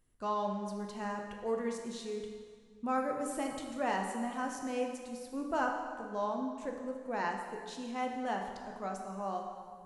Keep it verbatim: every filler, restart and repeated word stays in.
Gongs were tapped, orders issued. Margaret was sent to dress, and the housemaids to swoop up the long trickle of grass that she had left across the hall.